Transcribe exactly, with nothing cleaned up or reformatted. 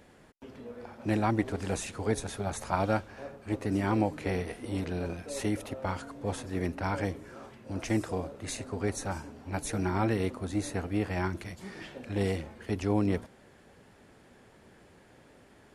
Nell'ambito della sicurezza sulla strada riteniamo che il Safety Park possa diventare un centro di sicurezza nazionale e così servire anche le regioni